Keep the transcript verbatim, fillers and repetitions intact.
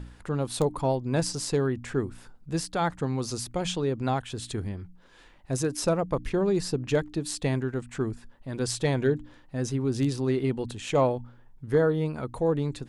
doctrine of so-called necessary truth. This doctrine was especially obnoxious to him, as it set up a purely subjective standard of truth, and a standard, as he was easily able to show, varying according to